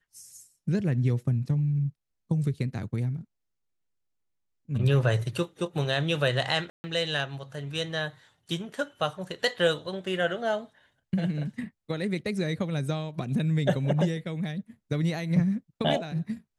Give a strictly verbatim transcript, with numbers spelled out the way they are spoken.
rất là nhiều phần trong công việc hiện tại của em ạ. Ừ. Như vậy thì chúc chúc mừng em. Như vậy là em em lên là một thành viên uh, chính thức và không thể tách rời của công ty rồi đúng không? Có lẽ việc tách rời hay không là do bản thân mình có muốn đi hay không hay giống như anh không biết là